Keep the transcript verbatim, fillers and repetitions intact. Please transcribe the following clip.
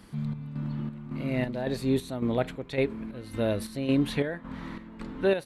And I just used some electrical tape as the seams here. This